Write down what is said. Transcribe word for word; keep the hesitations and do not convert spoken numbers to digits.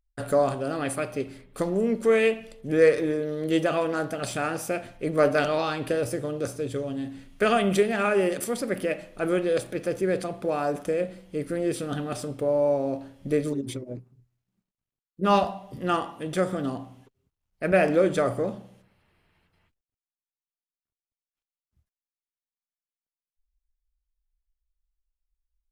D'accordo, no, ma infatti comunque le- gli darò un'altra chance e guarderò anche la seconda stagione. Però in generale, forse perché avevo delle aspettative troppo alte e quindi sono rimasto un po' deluso. No, no, il gioco no. È bello il gioco?